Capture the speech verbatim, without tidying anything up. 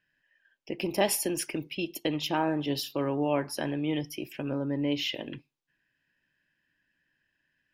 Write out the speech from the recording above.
The contestants compete in challenges for awards and immunity from elimination.